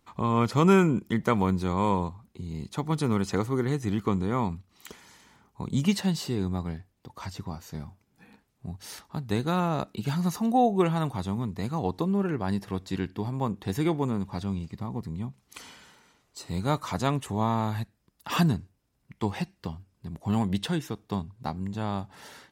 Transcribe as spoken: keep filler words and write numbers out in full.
어, 저는 일단 먼저 이 첫 번째 노래 제가 소개를 해드릴 건데요. 어, 이기찬 씨의 음악을 또 가지고 왔어요. 어, 아, 내가 이게 항상 선곡을 하는 과정은 내가 어떤 노래를 많이 들었지를 또 한번 되새겨보는 과정이기도 하거든요. 제가 가장 좋아하는 또 했던 뭐 그냥 미쳐 있었던 남자